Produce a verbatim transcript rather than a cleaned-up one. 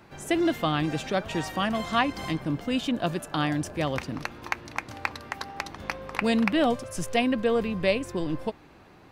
signifying the structure's final height and completion of its iron skeleton. When built, sustainability base will incorporate